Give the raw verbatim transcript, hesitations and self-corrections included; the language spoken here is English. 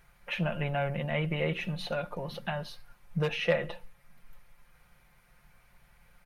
affectionately known in aviation circles as "The Shed".